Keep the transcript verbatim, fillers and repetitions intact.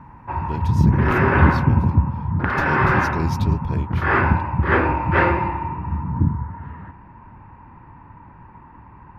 Noticing the noteworthy, he turned his gaze to the page.